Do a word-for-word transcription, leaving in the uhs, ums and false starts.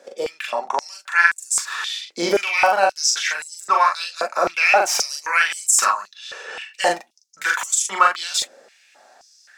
income, grow my practice. Even though I haven't had business training, even though I, I, I'm bad at selling or I hate selling. And the question you might be asking,